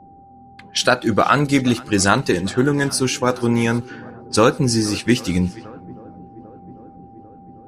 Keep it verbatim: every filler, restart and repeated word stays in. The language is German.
Statt über angeblich brisante Enthüllungen zu schwadronieren, sollten Sie sich wichtigen